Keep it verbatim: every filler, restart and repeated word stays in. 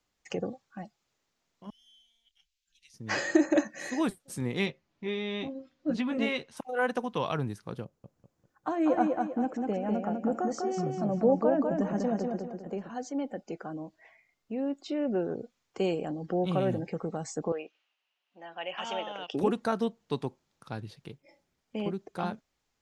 けど、はい。あ、いいですね。すごいですね。え、えーそうですね。自分で触られたことはあるんですか、じゃあ。あ、いえ、あ、あ、なくて、いや、なんか昔、そのボーカルで始めた、で始めたっていうか、あの、YouTube で、あの、ボーカロイドの曲がすごい流れ始めた時、ポルカドットとかでしたっけ？ポルカ、